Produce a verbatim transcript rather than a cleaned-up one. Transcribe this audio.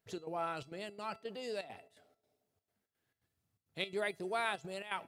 to the wise men not to do that. And he dragged the wise men out